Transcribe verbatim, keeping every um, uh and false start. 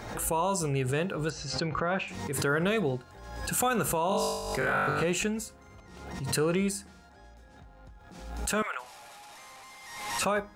files in the event of a system crash if they're enabled. To find the files, go to Applications, Utilities, Terminal. Type